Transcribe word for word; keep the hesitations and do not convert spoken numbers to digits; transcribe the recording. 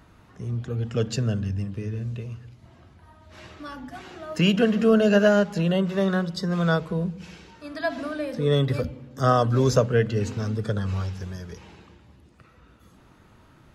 దీంట్లోకి ఇట్లా వచ్చిందండి. దీని పేరేంటి? త్రీ ట్వంటీ టూ అనే కదా, త్రీ నైంటీ నైన్ అని వచ్చింది నాకు. Three ninety five blue separate చేసిన అందుకనేమో అయితే మేబీ.